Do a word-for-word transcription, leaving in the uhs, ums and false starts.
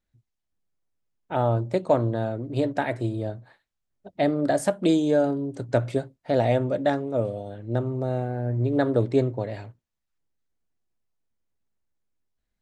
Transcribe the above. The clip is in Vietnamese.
Ờ, thế còn ờ, hiện tại thì ờ, em đã sắp đi ờ, thực tập chưa? Hay là em vẫn đang ở năm ờ, những năm đầu tiên của đại học?